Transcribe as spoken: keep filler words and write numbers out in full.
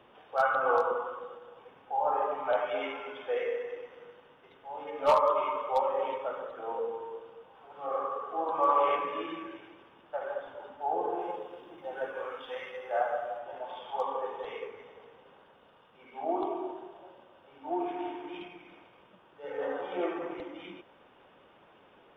quando il cuore di Maria e Giuseppe e poi gli occhi e il cuore dei pastori furono riempiti dallo stupore e dalla dolcezza della sua presenza. Di lui, di lui